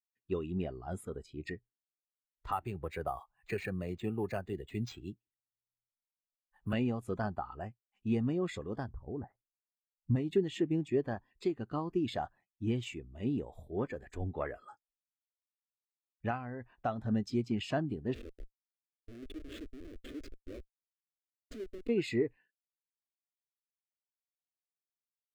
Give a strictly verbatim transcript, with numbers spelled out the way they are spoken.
有一面蓝色的旗帜。他并不知道这是美军陆战队的军旗。没有子弹打来，也没有手榴弹投来，美军的士兵觉得这个高地上也许没有活着的中国人了。然而当他们接近山顶的时候，这时